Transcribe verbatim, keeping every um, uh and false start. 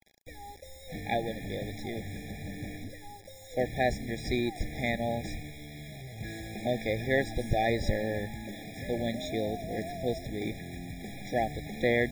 I wouldn't be able to. Four passenger seats, panels. Okay, here's the visor, the windshield, where it's supposed to be. Drop it there.